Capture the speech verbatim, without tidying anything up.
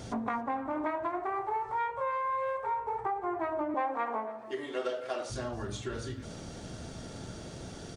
You know that kind of sound where it's stressy?